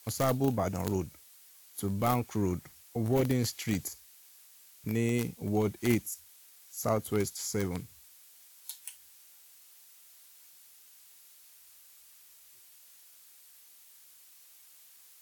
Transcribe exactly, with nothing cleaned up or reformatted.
Osabo Ibadan Road to Bank Road, Warden Street ní Ward eight, Southwest seven.